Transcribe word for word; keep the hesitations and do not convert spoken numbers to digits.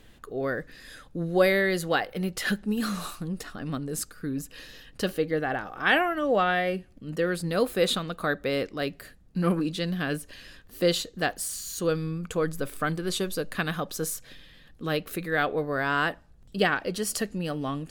or where is what? And it took me a long time on this cruise to figure that out. I don't know why. There was no fish on the carpet. Like, Norwegian has fish that swim towards the front of the ship, so it kind of helps us like figure out where we're at. Yeah, it just took me a long